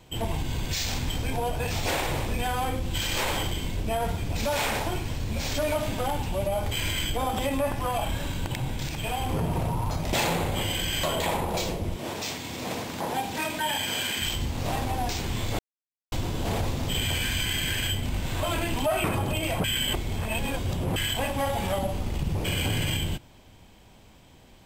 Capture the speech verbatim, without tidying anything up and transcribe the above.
We want this narrow, narrow, not straight up the branch, but uh, going in left right. Get on. Let's come back. Look at this lane over here. Let's work them,